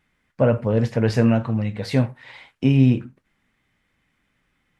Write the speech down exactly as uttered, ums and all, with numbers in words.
para poder establecer una comunicación. Y